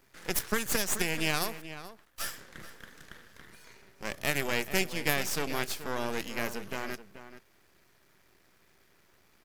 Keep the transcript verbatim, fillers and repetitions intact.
It's Princess Danielle. But anyway, thank you guys so much for all that you guys have done.